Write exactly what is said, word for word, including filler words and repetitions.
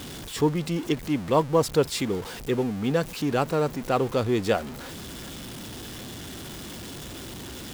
ছবিটি একটি ব্লকবাস্টার ছিল এবং মীনাক্ষী রাতারাতি তারকা হয়ে যান।